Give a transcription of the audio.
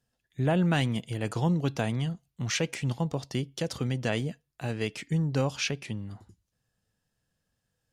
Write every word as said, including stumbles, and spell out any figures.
L'Allemagne et la Grande-Bretagne ont chacune remporté quatre médailles avec une d'or chacune.